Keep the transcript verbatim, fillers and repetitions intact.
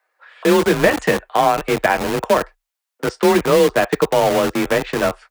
It was invented on a badminton court. The story goes that pickleball was the invention of